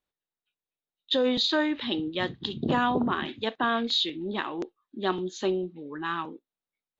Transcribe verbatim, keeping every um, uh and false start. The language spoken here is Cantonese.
最衰平日結交埋一班損友，任性胡鬧